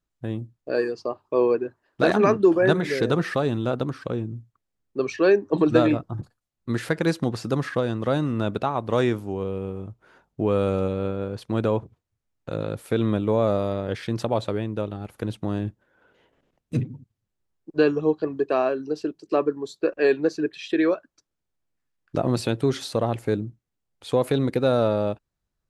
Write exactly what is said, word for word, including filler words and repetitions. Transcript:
ايوه. ايوه صح هو ده. لا يا تعرف ان عم، عنده ده باين. مش ده مش راين، لا ده مش راين. ده مش راين، امال ده لا مين؟ لا، مش فاكر اسمه، بس ده مش راين. راين بتاع درايف و و اسمه ايه ده اهو. آه، فيلم اللي هو عشرين سبعة وسبعين ده، ولا عارف كان اسمه ايه. ده اللي هو كان بتاع الناس اللي بتطلع بالمست الناس اللي بتشتري وقت. لا ما سمعتوش الصراحة الفيلم، بس هو فيلم كده.